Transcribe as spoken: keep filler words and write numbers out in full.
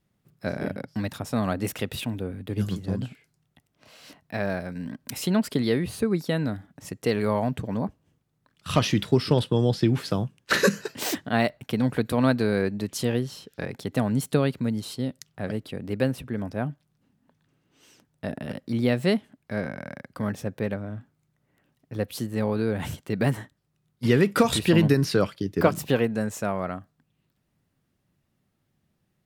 Heu, Oui, on mettra ça dans la description de de bien l'épisode. entendu. Hem, sinon, ce qu'il y a eu ce week-end, c'était le grand tournoi. Ah, je suis trop chaud en ce moment, c'est ouf ça, hein. Ouais, qui est donc le tournoi de de Thierry, heu, qui était en historique modifié Ouais. avec, heu, des bans supplémentaires. Heu, il y avait, heu, comment elle s'appelle, heu, la petite zéro deux là qui était ban. Il y avait Core J'ai plus son Spirit nom. Dancer qui était Court là. Spirit Dancer, voilà.